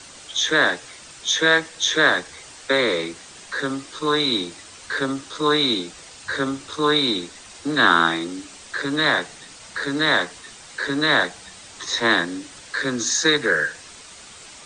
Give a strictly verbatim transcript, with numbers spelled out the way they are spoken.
check, check, check, eight, complete, complete, complete, nine, connect, connect, connect, ten, consider.